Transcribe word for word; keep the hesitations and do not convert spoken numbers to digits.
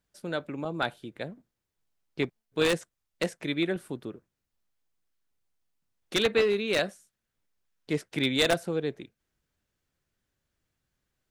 una pluma mágica que puedes escribir el futuro. ¿Qué le pedirías que escribiera sobre ti?